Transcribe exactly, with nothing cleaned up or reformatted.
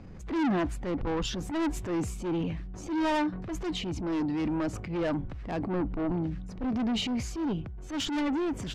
С тринадцатой по шестнадцатую серии сериала «Постучись в мою дверь в Москве». Как мы помним с предыдущих серий, Саша надеется,